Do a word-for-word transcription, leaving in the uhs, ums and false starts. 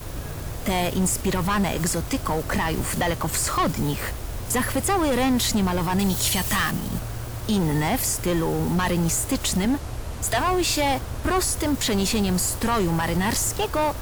Te inspirowane egzotyką krajów dalekowschodnich zachwycały ręcznie malowanymi kwiatami. Inne w stylu marynistycznym zdawały się prostym przeniesieniem stroju marynarskiego